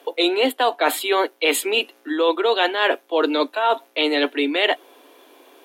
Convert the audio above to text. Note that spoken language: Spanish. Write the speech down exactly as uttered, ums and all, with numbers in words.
En esta ocasión, Smith logró ganar por nocaut en el primer